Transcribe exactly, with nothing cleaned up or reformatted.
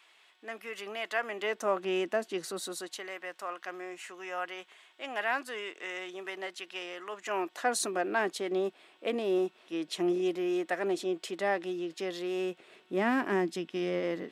nam kyu jing ne ta min de tho gi ta jik su su su chele be thol ka me shu yo ri eng ran zu yin be na ji ge lob jong thar sum ba na che ni eni ki chang yi ri ta ka ne shin thi da gi yik je ri ya a ji ge